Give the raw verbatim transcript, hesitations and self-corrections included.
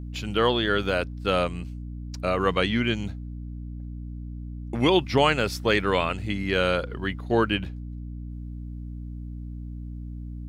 mentioned earlier that um, uh, Rabbi Yudin will join us later on. He uh, recorded